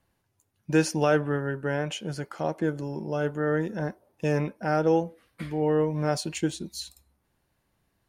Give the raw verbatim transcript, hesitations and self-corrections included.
This library branch is a copy of the library in Attleboro, Massachusetts.